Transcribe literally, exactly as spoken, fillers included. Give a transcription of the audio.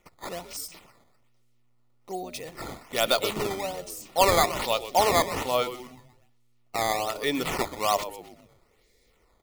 just gorgeous. Yeah, that was in your words. On an upslope, on an upslope, uh, in the thick rough.